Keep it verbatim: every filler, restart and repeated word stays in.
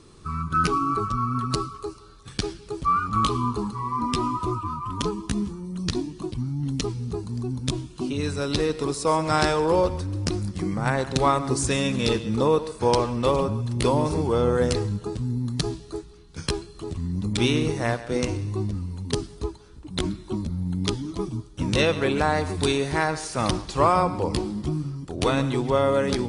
Here's a little song I wrote. You might want to sing it note for note. Don't worry, be happy. In every life we have some trouble, but when you worry you